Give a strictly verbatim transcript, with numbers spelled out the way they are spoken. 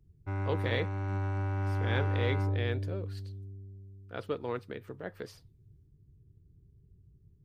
Okay. Spam, eggs, and toast. That's what Lawrence made for breakfast.